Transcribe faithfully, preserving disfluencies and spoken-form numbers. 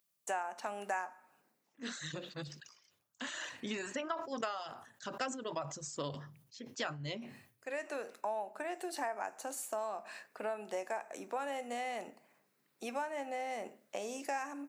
자, 정답. 이게 생각보다 가까스로 맞췄어. 쉽지 않네. 그래도 어 그래도 잘 맞췄어. 그럼 내가 이번에는 이번에는 A가 한